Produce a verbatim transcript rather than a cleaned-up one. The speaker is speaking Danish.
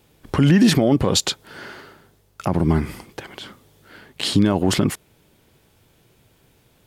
Politisk morgenpost. Abonnement. Dammit. Kina og Rusland.